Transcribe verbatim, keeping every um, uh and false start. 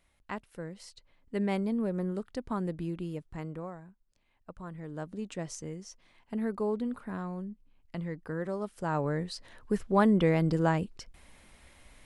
At first, the men and women looked upon the beauty of Pandora, upon her lovely dresses, and her golden crown, and her girdle of flowers, with wonder and delight.